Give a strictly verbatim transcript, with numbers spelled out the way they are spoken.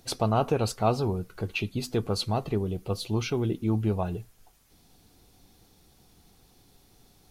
Экспонаты рассказывают, как чекисты подсматривали, подслушивали и убивали.